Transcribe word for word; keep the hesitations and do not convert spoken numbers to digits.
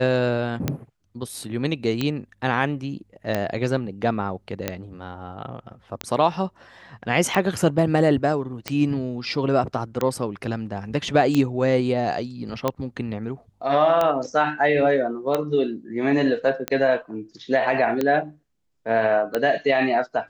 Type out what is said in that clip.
أه بص، اليومين الجايين انا عندي أه اجازه من الجامعه وكده، يعني ما فبصراحه انا عايز حاجه اكسر بيها الملل بقى والروتين والشغل بقى بتاع الدراسه والكلام ده. عندكش بقى اي هوايه، اي نشاط ممكن نعمله؟ اه صح، ايوه ايوه، انا برضو اليومين اللي فاتوا كده كنت مش لاقي حاجه اعملها. فبدات يعني افتح